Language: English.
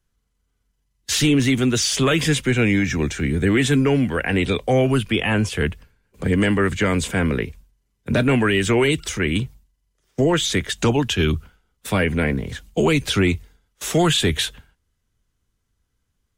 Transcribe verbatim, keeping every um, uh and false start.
seems even the slightest bit unusual to you, there is a number and it'll always be answered by a member of John's family. And that number is oh eight three, four six two two, five nine eight. oh eight three, four six